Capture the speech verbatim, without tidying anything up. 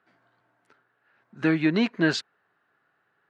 Their uniqueness